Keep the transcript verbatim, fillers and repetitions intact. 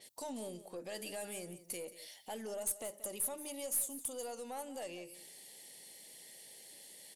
Comunque, praticamente, allora aspetta, rifammi il riassunto della domanda che